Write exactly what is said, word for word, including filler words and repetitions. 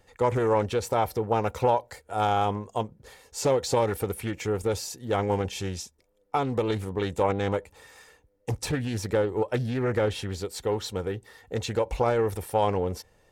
got her on just after one o'clock. Um, I'm so excited for the future of this young woman. She's unbelievably dynamic. And two years ago, or a year ago, she was at school, Smithy, and she got player of the final. And